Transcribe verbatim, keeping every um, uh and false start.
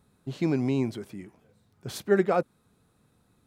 human means with you. The Spirit of God